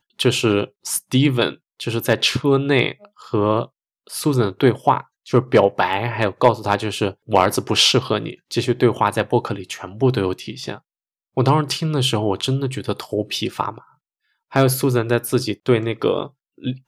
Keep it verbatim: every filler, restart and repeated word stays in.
就是 Steven 就是在车内和 Susan 的对话，就是表白，还有告诉他就是我儿子不适合你，这些对话在播客里全部都有体现。我当时听的时候我真的觉得头皮发麻。还有 Susan 在自己对那个